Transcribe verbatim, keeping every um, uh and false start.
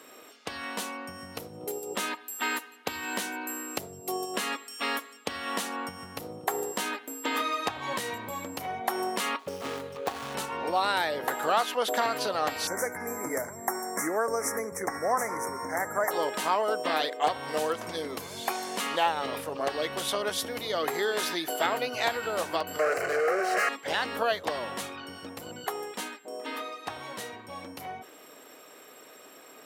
Live across Wisconsin on Civic Media, you're listening to Mornings with Pat Kreitlow, powered by Up North News. Now, from our Lake Wissota studio, here is the founding editor of Up North News, Pat Kreitlow.